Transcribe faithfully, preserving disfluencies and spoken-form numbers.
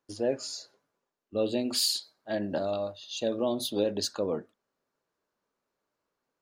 Zigzags, lozenges, and uh, chevrons were discovered.